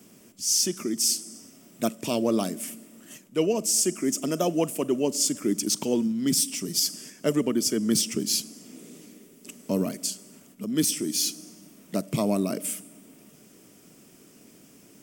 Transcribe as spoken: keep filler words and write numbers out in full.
secrets that power life. The word secrets, another word for the word secret is called mysteries. Everybody say mysteries. All right. The mysteries that power life.